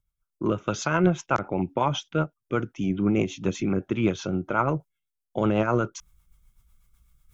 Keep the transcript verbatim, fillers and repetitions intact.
La façana està composta a partir d'un eix de simetria central on hi ha l'accés.